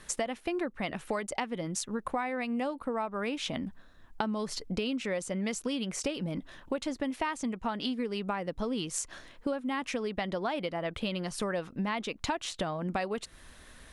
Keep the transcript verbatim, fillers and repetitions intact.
that a fingerprint affords evidence requiring no corroboration, a most dangerous and misleading statement which has been fastened upon eagerly by the police, who have naturally been delighted at obtaining a sort of magic touchstone by which